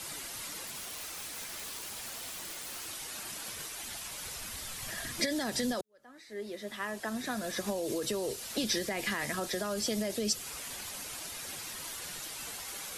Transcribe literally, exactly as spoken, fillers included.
真的真的，我当时也是他刚上的时候我就一直在看，然后直到现在最